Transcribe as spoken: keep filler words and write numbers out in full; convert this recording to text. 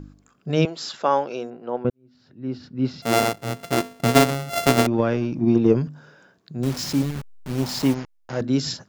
Names found in nominees' list this year include Lim Chee Wai William, Nissim Nassim Adis